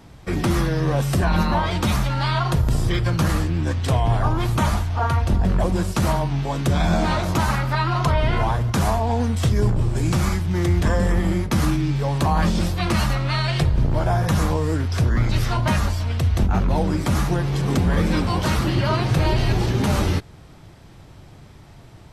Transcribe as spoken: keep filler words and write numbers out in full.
Hear a sound, see them in the dark. I know there's someone there. Why don't you leave me? Maybe you're right, but I heard a creep. I'm always quick to rage.